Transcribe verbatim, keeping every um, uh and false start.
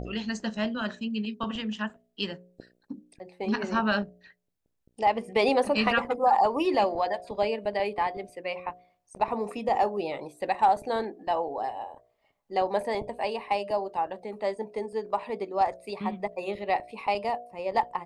تقولي احنا لسه دافعين له ألفين جنيه في بابجي، مش عارفه ايه ده. ألفين لا جنيه صعبه قوي. لا بس بالي مثلا حاجة يضرب حلوة قوي لو ولد صغير بدأ يتعلم سباحة. السباحة مفيدة قوي، يعني السباحة أصلا لو لو مثلا انت في اي حاجة وتعرضت انت لازم تنزل بحر دلوقتي، حد مم. هيغرق في حاجة، فهي لأ